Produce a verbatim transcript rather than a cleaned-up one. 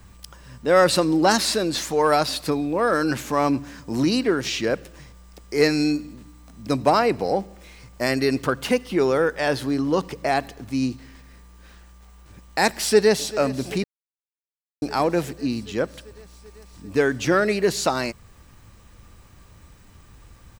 There are some lessons for us to learn from leadership in the Bible, and in particular, as we look at the exodus of the people out of Egypt, their journey to Sinai,